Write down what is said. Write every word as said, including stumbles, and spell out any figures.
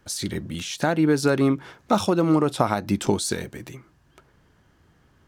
تاثیر بیشتری بذاریم و خودمون رو تا حدی توسعه بدیم.